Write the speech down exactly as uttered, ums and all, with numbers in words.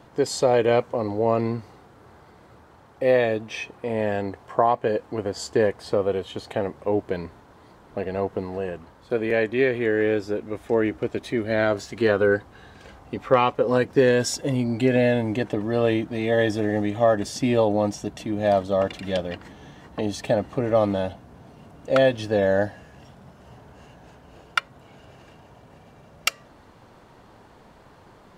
this side up on one edge and prop it with a stick so that it's just kind of open, like an open lid. So the idea here is that before you put the two halves together, you prop it like this, and you can get in and get the really the areas that are going to be hard to seal once the two halves are together. And you just kind of put it on the edge there.